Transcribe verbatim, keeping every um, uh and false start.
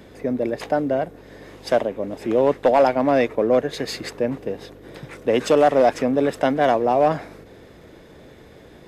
del estándar se reconoció toda la gama de colores existentes. De hecho, la redacción del estándar hablaba